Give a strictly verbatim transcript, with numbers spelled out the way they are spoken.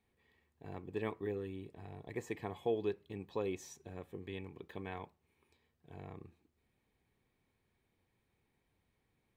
uh, but they don't really, uh, I guess they kind of hold it in place uh, from being able to come out. Um,